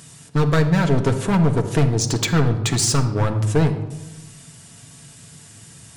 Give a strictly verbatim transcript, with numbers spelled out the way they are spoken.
Now by matter the form of a thing is determined to some one thing.